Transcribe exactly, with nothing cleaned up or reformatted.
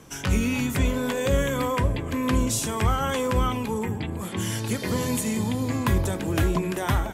Hivi leo ni shawai wangu, kipenzi huu nitakulinda.